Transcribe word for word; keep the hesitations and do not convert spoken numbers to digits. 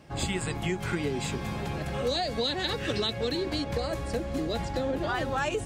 She is a new creation. What? What happened? Like, what do you mean God took you? What's going on? Why, why is